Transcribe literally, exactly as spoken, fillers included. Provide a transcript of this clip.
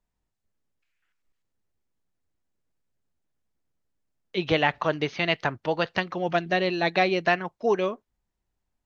Y que las condiciones tampoco están como para andar en la calle tan oscuro.